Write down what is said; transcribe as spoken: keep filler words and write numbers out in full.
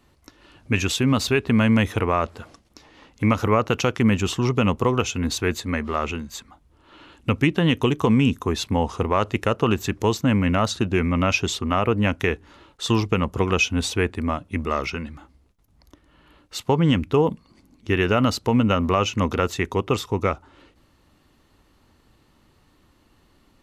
Među svima svetima ima i Hrvata. Ima Hrvata čak i među službeno proglašenim svecima i blaženicima. No pitanje je koliko mi, koji smo Hrvati katolici, poznajemo i nasljedujemo naše sunarodnjake, službeno proglašene svetima i blaženima. Spominjem to jer je danas spomendan blaženog Gracije Kotorskoga